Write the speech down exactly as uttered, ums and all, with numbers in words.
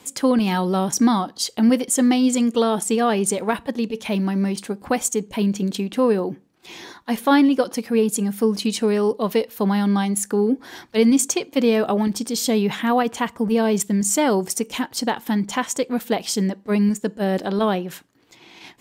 Tawny Owl last March, and with its amazing glassy eyes it rapidly became my most requested painting tutorial. I finally got to creating a full tutorial of it for my online school, but in this tip video I wanted to show you how I tackle the eyes themselves to capture that fantastic reflection that brings the bird alive.